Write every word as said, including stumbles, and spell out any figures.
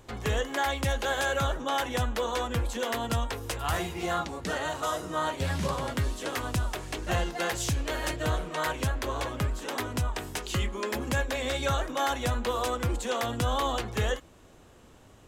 دلای نقرار مریم بانو جانا ای بیامو به حال مریم بانو جانا بلبل شونه دار مریم بانو جانا کی بونه میار مریم بانو جانا دل